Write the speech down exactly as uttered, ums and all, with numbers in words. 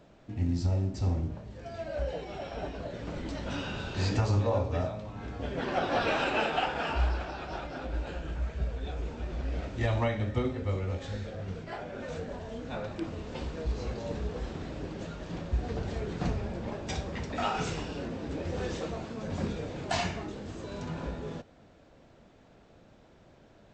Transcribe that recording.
in his own time. Because he does a lot of that. Yeah, I'm writing a book about it actually.